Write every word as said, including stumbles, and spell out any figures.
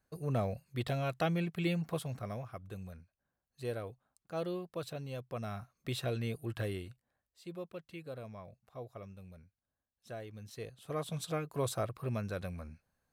उनाव बिथाङा तामिल फिल्म फसंथानाव हाबदोंमोन, जेराव कारू पझानियप्पनआ विशालनि उल्थायै शिवप्पथीगरमआव फाव खालामदोंमोन, जाय मोनसे सरासनस्रा ग्रसार फोरमान जादोंमोन।